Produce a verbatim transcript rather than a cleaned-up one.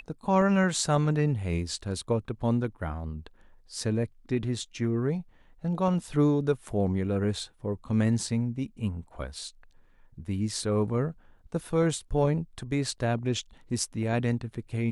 The coroner, summoned in haste, has got upon the ground, selected his jury, and gone through the formularies for commencing the inquest. These over, the first point to be established is the identification